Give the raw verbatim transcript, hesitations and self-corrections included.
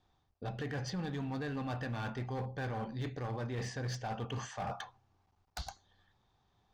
L'applicazione di un modello matematico però gli prova di essere stato truffato.